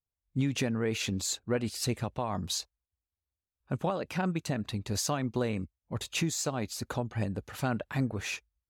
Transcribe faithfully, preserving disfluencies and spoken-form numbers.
new generations ready to take up arms. And while it can be tempting to assign blame or to choose sides to comprehend the profound anguish